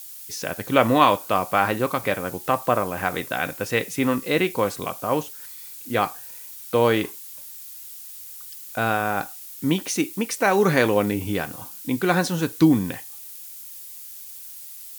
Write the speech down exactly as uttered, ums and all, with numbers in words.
että kyllä mua ottaa päähän joka kerta, kun Tapparalle hävitään, että se, siinä on erikoislataus, ja toi, ää, miksi, miksi tämä urheilu on niin hienoa, niin kyllähän se on se tunne.